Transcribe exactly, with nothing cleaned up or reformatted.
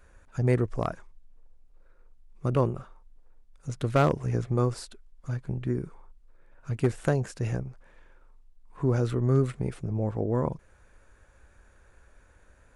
I made reply, Madonna, as devoutly as most I can do, I give thanks to him who has removed me from the mortal world.